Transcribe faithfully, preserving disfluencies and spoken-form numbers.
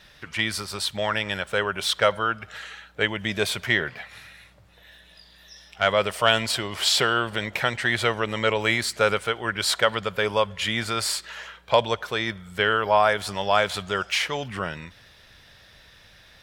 of Jesus this morning, and if they were discovered, they would be disappeared. I have other friends who serve in countries over in the Middle East that if it were discovered that they loved Jesus publicly, their lives and the lives of their children